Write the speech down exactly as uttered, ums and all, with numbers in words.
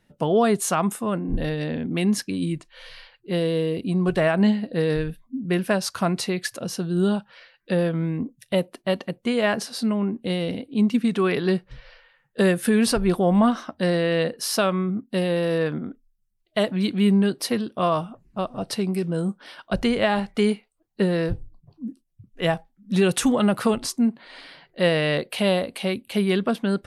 borger i et samfund, øh, menneske i, et, øh, i en moderne øh, velfærdskontekst osv., øh, at, at, at det er altså sådan nogle øh, individuelle øh, følelser, vi rummer, øh, som øh, er, vi, vi er nødt til at, at, at tænke med. Og det er det, øh, ja, litteraturen og kunsten øh, kan, kan, kan hjælpe os med